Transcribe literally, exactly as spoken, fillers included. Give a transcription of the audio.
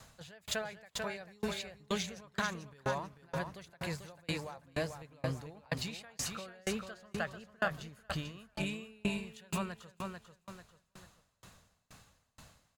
że wczoraj tak pojawiło się, dość dużo kani było, nawet dość takie zdrowe i ładne z wyglądu, a dzisiaj z kolei to są takie prawdziwki i czerwone, czerwone, czerwone,